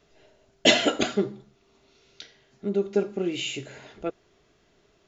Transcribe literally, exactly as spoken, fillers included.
доктор прыщик